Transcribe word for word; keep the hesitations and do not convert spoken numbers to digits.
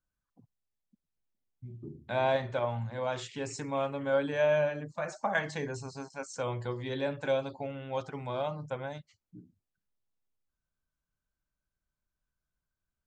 Ah, então, eu acho que esse mano meu, ele, é, ele faz parte aí dessa associação, que eu vi ele entrando com um outro mano também.